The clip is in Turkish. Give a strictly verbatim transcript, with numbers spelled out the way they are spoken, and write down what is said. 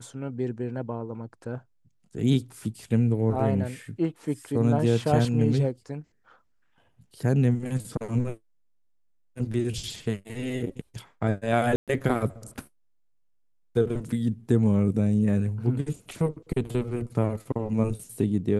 Sunu birbirine bağlamakta. İlk fikrim Aynen, doğruymuş. ilk Sonra fikrinden diğer kendimi şaşmayacaktın. kendimi sonra bir şey hayale kaptırıp gittim oradan yani. Bugün çok kötü bir performans gidiyor.